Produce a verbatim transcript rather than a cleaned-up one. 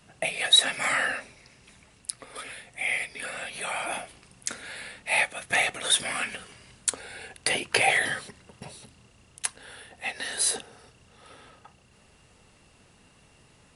A S M R. And uh, y'all have a fabulous one. Take care. And this